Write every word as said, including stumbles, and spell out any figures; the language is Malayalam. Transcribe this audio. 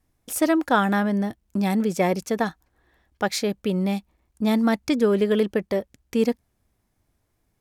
മത്സരം കാണാമെന്ന് ഞാൻ വിചാരിച്ചതാ, പക്ഷേ പിന്നെ ഞാൻ മറ്റ് ജോലികളിൽപ്പെട്ട് തിരക്ക്